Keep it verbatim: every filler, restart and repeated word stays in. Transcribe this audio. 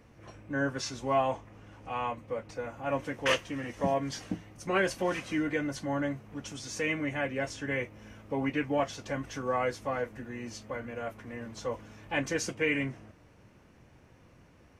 nervous as well. Um, but uh, I don't think we'll have too many problems. It's minus forty-two again this morning, which was the same we had yesterday, but we did watch the temperature rise five degrees by mid-afternoon, so anticipating